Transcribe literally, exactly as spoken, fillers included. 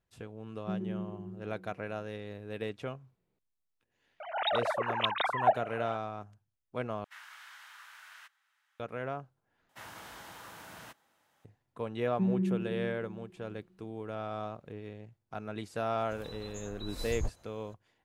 segundo año de la carrera de Derecho. Es una, es una carrera, bueno, carrera conlleva mucho leer, mucha lectura, eh, analizar eh, el texto,